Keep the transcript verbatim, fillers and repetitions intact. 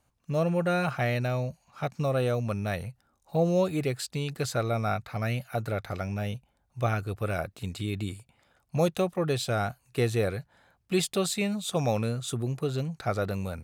नर्मदा हायेनाव हाथन'रायाव मोन्नाय होमो इरेक्ट्सनि गोसारलाना थानाय आद्रा थालांनाय बाहागोफोरा दिन्थियो दि मध्य प्रदेशआ गेजेर प्लीस्ट'सीन समावनो सुबुंफोरजों थाजादोंमोन।